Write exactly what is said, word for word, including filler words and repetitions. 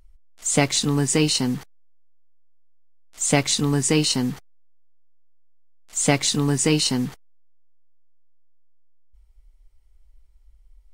Sectionalization. Sectionalization. Sectionalization.